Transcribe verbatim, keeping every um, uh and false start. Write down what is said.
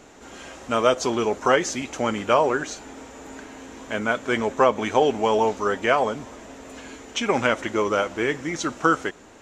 Now that's a little pricey, twenty dollars, and that thing will probably hold well over a gallon, but you don't have to go that big. These are perfect.